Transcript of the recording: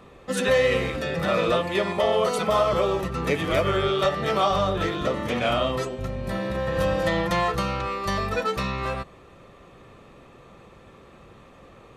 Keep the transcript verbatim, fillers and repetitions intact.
Today, I'll love you more tomorrow. If you ever love me, Molly, love me now.